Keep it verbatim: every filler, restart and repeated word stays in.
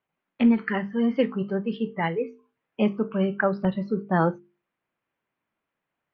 En el caso de circuitos digitales, esto puede causar resultados